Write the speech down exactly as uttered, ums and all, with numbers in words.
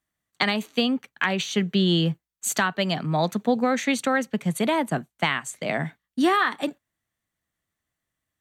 And I think I should be stopping at multiple grocery stores because it adds up fast there. Yeah. And